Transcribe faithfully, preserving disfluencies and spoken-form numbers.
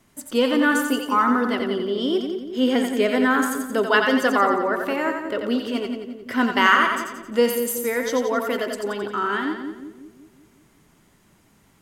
given us the armor that we need. He has given us the weapons of our warfare that we can combat this spiritual warfare that's going on.